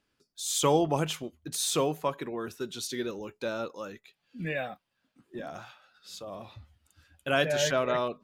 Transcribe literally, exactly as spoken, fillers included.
so much. It's so fucking worth it just to get it looked at. Like, yeah, yeah. So, and I had yeah, to I shout agree. out